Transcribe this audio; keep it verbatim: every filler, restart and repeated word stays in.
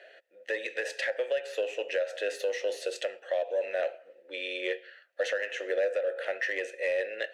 the this type of like social justice, social system problem that we are starting to realize that our country is in